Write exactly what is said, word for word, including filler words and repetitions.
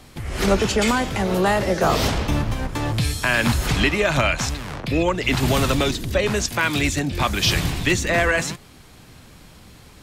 Look at your mark and let it go. And Lydia Hearst, born into one of the most famous families in publishing. This heiress